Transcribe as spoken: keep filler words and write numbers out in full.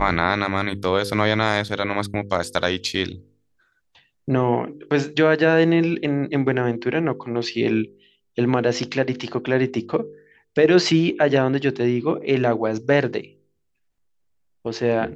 banana, mano, y todo eso, no había nada de eso, era nomás como para estar ahí chill. No, pues yo allá en el, en, en Buenaventura no conocí el, el mar así claritico, claritico, pero sí allá donde yo te digo, el agua es verde. O sea,